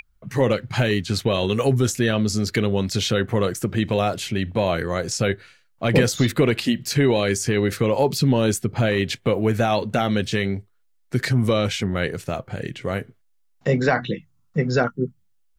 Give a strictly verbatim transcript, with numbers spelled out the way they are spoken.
product page as well. And obviously Amazon's going to want to show products that people actually buy, right? So I guess we've got to keep two eyes here. We've got to optimize the page, but without damaging the conversion rate of that page, right? Exactly. Exactly.